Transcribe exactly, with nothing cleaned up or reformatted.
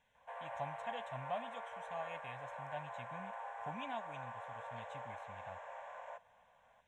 이 검찰의 전방위적 수사에 대해서 상당히 지금 고민하고 있는 것으로 전해지고 있습니다.